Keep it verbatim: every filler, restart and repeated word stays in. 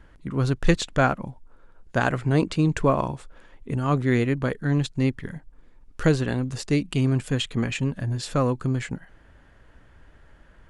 It was a pitched battle, that of nineteen twelve, inaugurated by Ernest Napier, president of the State Game and Fish Commission, and his fellow commissioner.